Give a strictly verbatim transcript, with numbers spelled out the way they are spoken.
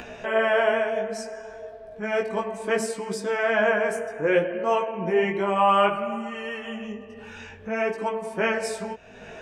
Et confessus est, et non negavit, et confessus